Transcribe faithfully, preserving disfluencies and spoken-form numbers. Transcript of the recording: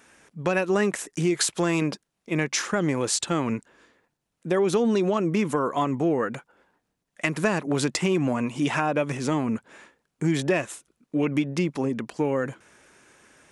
But at length he explained, in a tremulous tone, there was only one beaver on board, and that was a tame one he had of his own, whose death would be deeply deplored.